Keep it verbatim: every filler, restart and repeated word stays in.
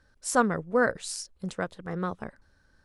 Some are worse, interrupted my mother.